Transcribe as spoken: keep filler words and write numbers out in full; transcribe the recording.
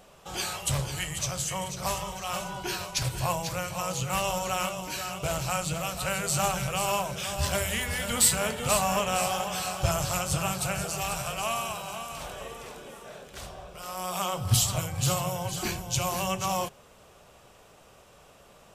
تا میچست و کارم که فارغ از نارم به حضرت زهرا خیلی دوست دارم به حضرت زهرا مستن جان جانا